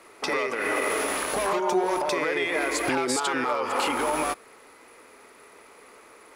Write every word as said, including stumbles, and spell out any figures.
Kwa watu wote ni mama.